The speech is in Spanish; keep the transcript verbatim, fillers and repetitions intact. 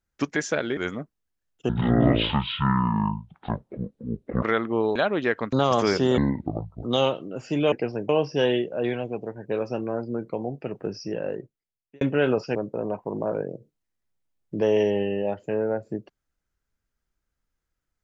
tú te sales, ¿no? No sé si Ocurre algo claro ya con No, esto de sí, no, no, sí lo que se encontró, sí hay, hay uno que otro hackeo, o sea, no es muy común, pero pues sí hay. Siempre los encuentran la forma de, de hacer así.